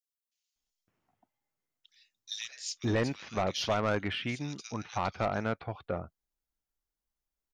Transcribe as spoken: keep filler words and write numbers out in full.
Lenz war zweimal geschieden und Vater einer Tochter.